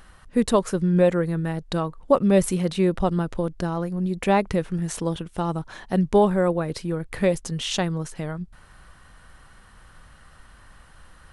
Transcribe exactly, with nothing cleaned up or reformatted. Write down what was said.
Who talks of murdering a mad dog? What mercy had you upon my poor darling when you dragged her from her slaughtered father and bore her away to your accursed and shameless harem?